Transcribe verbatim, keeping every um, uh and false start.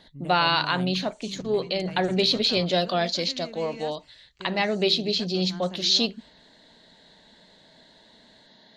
বা আমি সবকিছু এন- আরো বেশি বেশি এনজয় করার চেষ্টা করব। আমি আরো বেশি বেশি জিনিসপত্র শিখবো।